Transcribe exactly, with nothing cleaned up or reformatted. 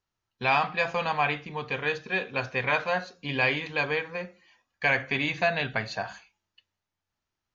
La amplia zona marítimo-terrestre, las terrazas y la isla verde caracterizan el paisaje.